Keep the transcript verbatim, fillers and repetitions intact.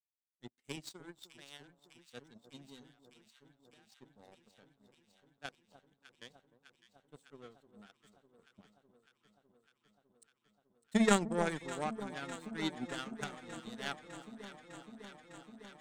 The Pacers fans, such as Indianapolis basketball, that's okay. Just for those who are not. Two young boys were walking down the street in downtown Indianapolis.